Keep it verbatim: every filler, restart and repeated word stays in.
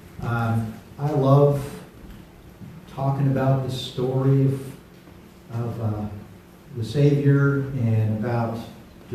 Um, I love talking about the story of, of uh, the Savior and about